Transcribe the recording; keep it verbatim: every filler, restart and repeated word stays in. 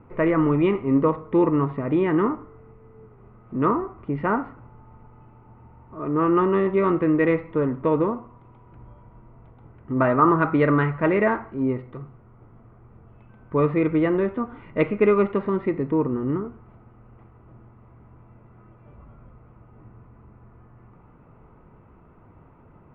Estaría muy bien, en dos turnos se haría, ¿no? ¿No? Quizás. No, no, no llego a entender esto del todo. Vale, vamos a pillar más escalera y esto. ¿Puedo seguir pillando esto? Es que creo que estos son siete turnos, ¿no?